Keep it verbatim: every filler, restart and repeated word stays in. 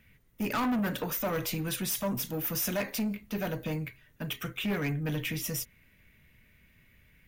The Armament Authority was responsible for selecting, developing, and procuring military systems.